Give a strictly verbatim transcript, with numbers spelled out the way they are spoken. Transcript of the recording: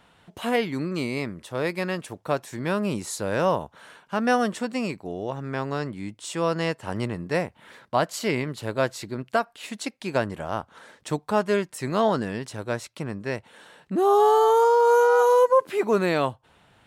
팔육 님, 저에게는 조카 두 명이 있어요. 한 명은 초딩이고 한 명은 유치원에 다니는데 마침 제가 지금 딱 휴직 기간이라 조카들 등하원을 제가 시키는데 너무 피곤해요.